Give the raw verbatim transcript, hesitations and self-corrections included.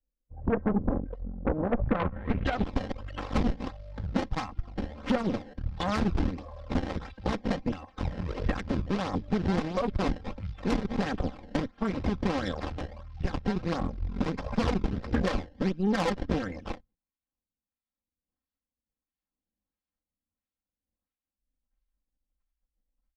Pop, jungle, R and B, or techno. Doctor Drum gives you a local, free sample, and free tutorial. Doctor Drum, exclusive today with no experience.